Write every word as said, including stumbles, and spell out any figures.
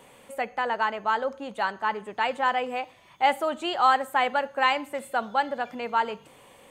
सट्टा लगाने वालों की जानकारी जुटाई जा रही है। एसओजी और साइबर क्राइम से संबंध रखने वाले